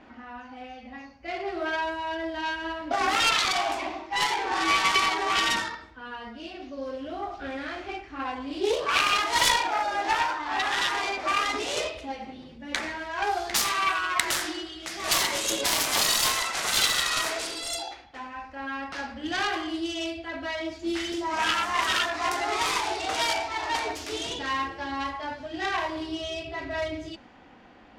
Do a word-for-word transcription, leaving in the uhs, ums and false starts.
हाँ है ढक्कन वाला, ढक्कन वाला। आगे बोलो अना है खाली, आगे बोलो अना है खाली। सभी बजाओ ताली, सभी ताका तबला लिए तबलची, ताका तबला लिए तबलची।